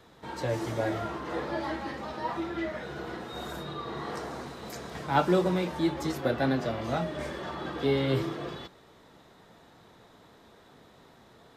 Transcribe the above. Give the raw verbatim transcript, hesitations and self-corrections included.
चाय की बारी। आप लोगों को मैं एक चीज़ बताना चाहूँगा कि